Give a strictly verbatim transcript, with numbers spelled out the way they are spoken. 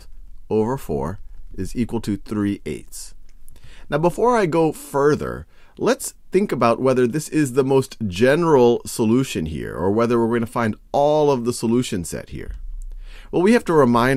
over four is equal to three eighths. Now before I go further, let's think about whether this is the most general solution here, or whether we're going to find all of the solution set here. Well, we have to remind